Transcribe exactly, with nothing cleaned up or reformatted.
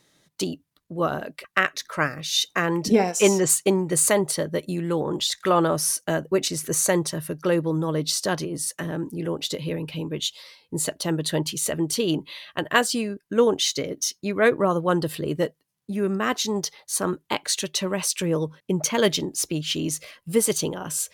deep work at Crash, and yes. in this in the centre that you launched, GLONOS, uh, which is the Centre for Global Knowledge Studies. Um, you launched it here in Cambridge in September twenty seventeen. And as you launched it, you wrote rather wonderfully that you imagined some extraterrestrial intelligent species visiting us